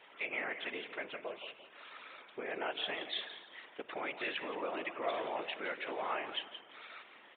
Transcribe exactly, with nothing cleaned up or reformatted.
adherent to these principles. We are not saints. The point is we're willing to grow along spiritual lines.